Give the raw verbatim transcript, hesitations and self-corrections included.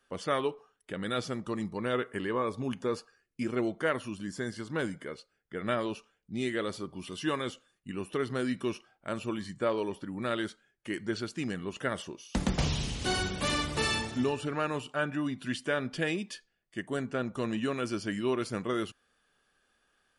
pasado que amenazan con imponer elevadas multas y revocar sus licencias médicas. Granados niega las acusaciones y los tres médicos han solicitado a los tribunales que desestimen los casos. Los hermanos Andrew y Tristan Tate, que cuentan con millones de seguidores en redes sociales,